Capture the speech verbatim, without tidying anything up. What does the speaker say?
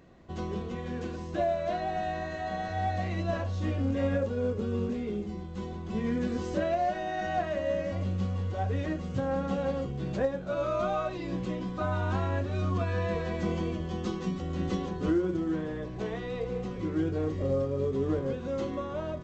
You say that you never believe. You say that it's time, and oh, you can find a way through the rain, the rhythm of the rain.